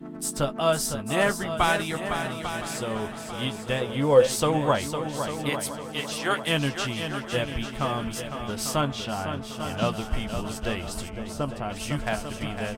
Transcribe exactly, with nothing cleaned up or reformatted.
to us and everybody around you. So you, that you are so right. It's it's your energy that becomes the sunshine in other people's days. Sometimes you have to be that